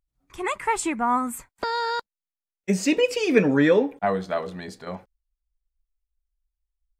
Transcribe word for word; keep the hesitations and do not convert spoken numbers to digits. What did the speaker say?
Can I crush your balls? Is C B T even real? I wish that was me still.